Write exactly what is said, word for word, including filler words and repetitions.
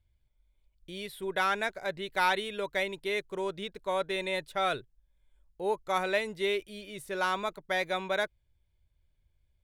ई सूडानक अधिकारीलोकनिकेँ क्रोधित कऽ देने छल, ओ कहलनि जे ई इस्लामक पैगम्बरक।